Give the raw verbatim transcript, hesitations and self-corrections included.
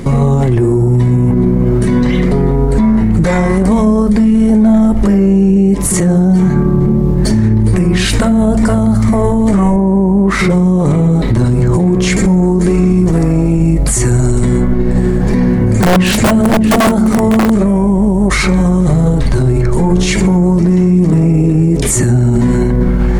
Дай води напиться, ти ж така хороша, дай хоч подивиться, ти ж така хороша, дай хоч подивиться.